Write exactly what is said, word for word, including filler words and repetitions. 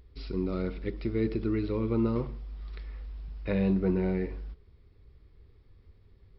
and I have activated the resolver now, and when I